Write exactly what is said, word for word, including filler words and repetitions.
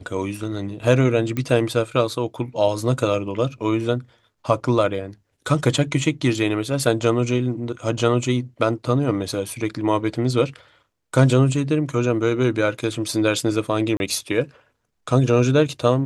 O yüzden hani her öğrenci bir tane misafir alsa okul ağzına kadar dolar. O yüzden haklılar yani. Kanka kaçak göçek gireceğini mesela sen Can Hoca'yı ha, Can Hoca'yı ben tanıyorum mesela sürekli muhabbetimiz var. Kanka Can Hoca'ya derim ki hocam böyle böyle bir arkadaşım sizin dersinizde falan girmek istiyor. Kanka Can Hoca der ki tamam